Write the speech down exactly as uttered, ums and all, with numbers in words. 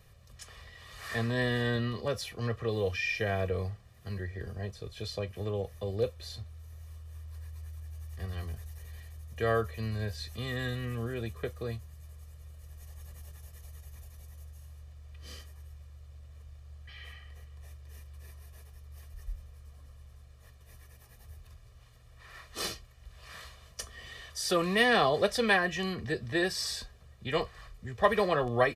And then let's, I'm gonna put a little shadow under here, right? So it's just like a little ellipse. And then I'm gonna darken this in really quickly. So now let's imagine that this, you don't, you probably don't want to right